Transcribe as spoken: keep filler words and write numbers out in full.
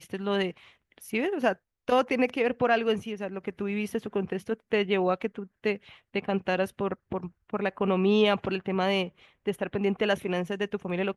es lo de, ¿sí ves? O sea, todo tiene que ver por algo en sí, o sea, lo que tú viviste, su contexto te llevó a que tú te decantaras por, por, por la economía, por el tema de, de estar pendiente de las finanzas de tu familia, lo